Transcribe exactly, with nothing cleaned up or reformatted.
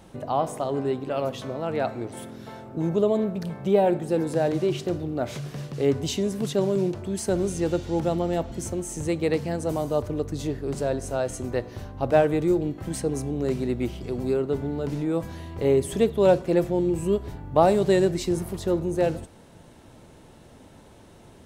Ağız sağlığı ile ilgili araştırmalar yapmıyoruz. Uygulamanın bir diğer güzel özelliği de işte bunlar. E, dişinizi fırçalamayı unuttuysanız ya da programlama yaptıysanız size gereken zamanda hatırlatıcı özelliği sayesinde haber veriyor. Unuttuysanız bununla ilgili bir e, uyarıda bulunabiliyor. E, sürekli olarak telefonunuzu banyoda ya da dişinizi fırçaladığınız yerde